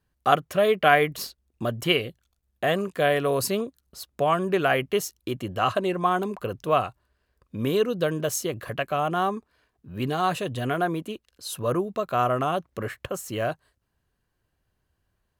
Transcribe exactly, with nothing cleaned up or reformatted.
अर्थ्रैटैड्स् मध्ये ankylosing spondylitis इति दाहनिर्माणं कृत्वा मेरुदण्डस्य घटकानां विनाशजननमिति स्वरूपकारणात् पृष्ठस्य